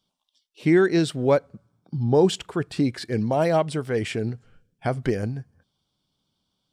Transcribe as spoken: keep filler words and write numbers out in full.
Here is what most critiques, in my observation, have been.